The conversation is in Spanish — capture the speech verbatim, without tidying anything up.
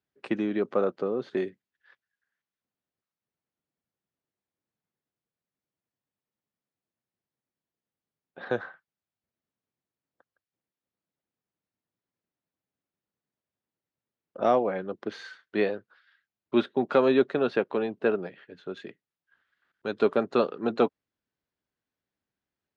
Equilibrio para todos, sí. Ah, bueno, pues bien. Busco un camello que no sea con internet, eso sí. Me toca ento- me toca